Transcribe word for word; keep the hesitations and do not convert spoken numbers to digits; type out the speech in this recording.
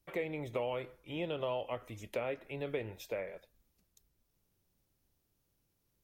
Keningsdei ien en al aktiviteit yn 'e binnenstêd.